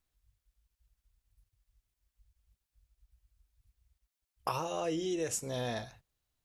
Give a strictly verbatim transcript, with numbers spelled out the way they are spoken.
ああ、いいですね。